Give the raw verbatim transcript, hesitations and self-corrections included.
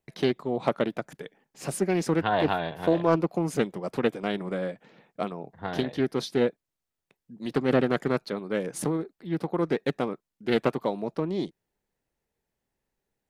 傾向を測りたくて、さすがにそれってフォーム&コンセントが取れてないので、あの研究として認められなくなっちゃうので、そういうところで得たデータとかをもとに